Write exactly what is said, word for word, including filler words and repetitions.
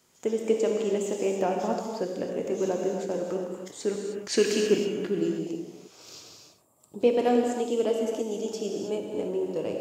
तब इसके चमकीले सफ़ेद दांत बहुत खूबसूरत लग रहे थे। गुलाबी रुखसारों पर सुर्खी खुली हुई थी। बेपनाह हंसने की वजह से इसकी नीली छील में नमी उतर आई।